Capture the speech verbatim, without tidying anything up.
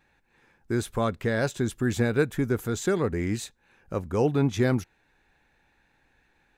This podcast is presented to the facilities of Golden Gems.